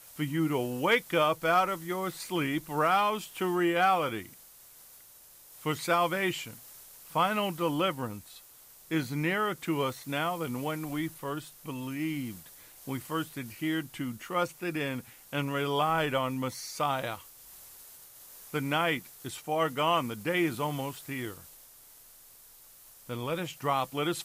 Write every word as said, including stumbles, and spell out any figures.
for you to wake up out of your sleep, roused to reality. For salvation, final deliverance, is nearer to us now than when we first believed. We first adhered to, trusted in, and relied on Messiah. The night is far gone. The day is almost here. Then let us drop, let us